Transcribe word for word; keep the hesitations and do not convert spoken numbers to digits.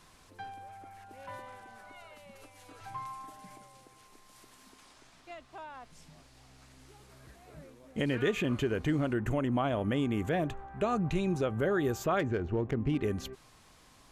In addition to the two hundred twenty mile main event, dog teams of various sizes will compete in